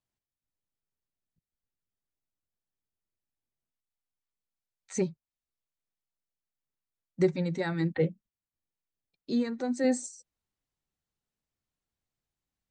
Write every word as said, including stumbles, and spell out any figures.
Sí, definitivamente. Y entonces,